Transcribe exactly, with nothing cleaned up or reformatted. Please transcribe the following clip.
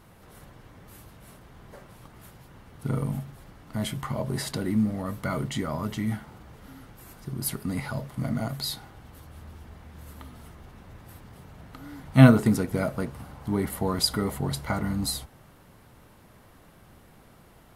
Though I should probably study more about geology. It would certainly help my maps. And other things like that, like the way forests grow, forest patterns.